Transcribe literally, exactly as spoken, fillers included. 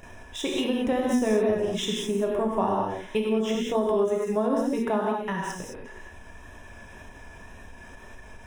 She even turned so that he should see her profile in what she thought was its most becoming aspect.